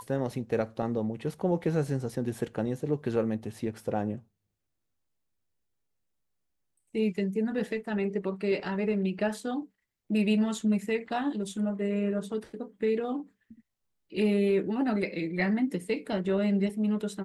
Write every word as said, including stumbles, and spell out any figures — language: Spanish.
estemos interactuando mucho. Es como que esa sensación de cercanía es lo que realmente sí extraño. Sí, te entiendo perfectamente porque, a ver, en mi caso vivimos muy cerca los unos de los otros, pero eh, bueno, re- realmente cerca. Yo en diez minutos